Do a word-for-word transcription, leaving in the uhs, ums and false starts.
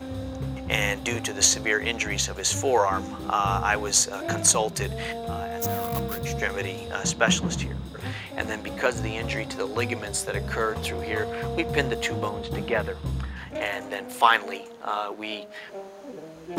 And due to the severe injuries of his forearm, uh, I was uh, consulted uh, as our upper extremity uh, specialist here. And then because of the injury to the ligaments that occurred through here, we pinned the two bones together. And then finally, uh, we